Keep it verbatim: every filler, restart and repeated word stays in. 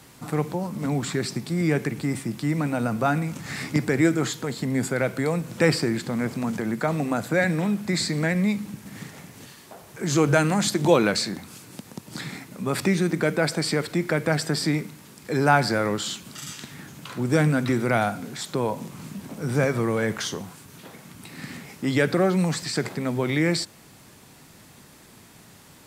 άνθρωπο με ουσιαστική ιατρική ηθική, με αναλαμβάνει η περίοδος των χημειοθεραπείων, τέσσερις των αριθμών τελικά, μου μαθαίνουν τι σημαίνει ζωντανό στην κόλαση. Βαφτίζω την κατάσταση αυτή η κατάσταση Λάζαρος, που δεν αντιδρά στο δεύρο έξω. Η γιατρός μου στις ακτινοβολίες